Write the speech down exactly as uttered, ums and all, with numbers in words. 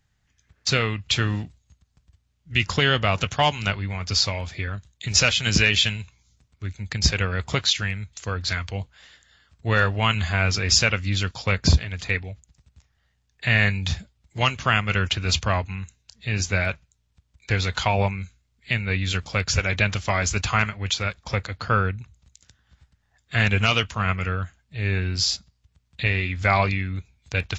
So to be clear about the problem that we want to solve here, in sessionization, we can consider a click stream, for example, where one has a set of user clicks in a table. And one parameter to this problem is that there's a column in the user clicks that identifies the time at which that click occurred. And another parameter is a value that